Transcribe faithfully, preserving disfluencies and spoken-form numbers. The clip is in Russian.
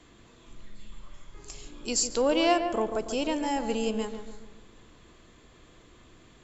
история про потерянное время